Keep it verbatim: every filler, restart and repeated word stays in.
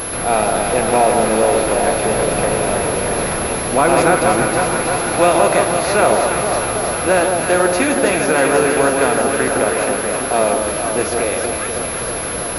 uh, involved in the role of activity. Why was that done? Well, okay, so the, there were two things that I really worked on in the pre-production of this game.